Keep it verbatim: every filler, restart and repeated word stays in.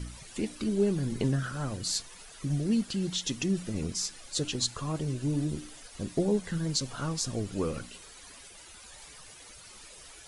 fifty women in a house whom we teach to do things such as carding wool and all kinds of household work.